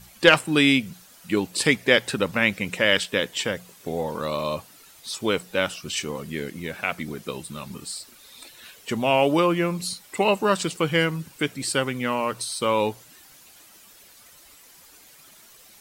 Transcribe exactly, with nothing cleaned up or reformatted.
definitely you'll take that to the bank and cash that check for uh, Swift. That's for sure. You're you're happy with those numbers. Jamal Williams, twelve rushes for him, fifty-seven yards. So